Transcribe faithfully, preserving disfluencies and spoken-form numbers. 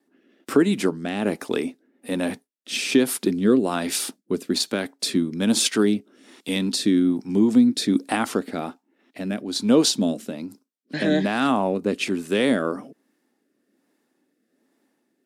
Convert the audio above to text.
pretty dramatically in a shift in your life with respect to ministry into moving to Africa. And that was no small thing. Mm-hmm. And now that you're there,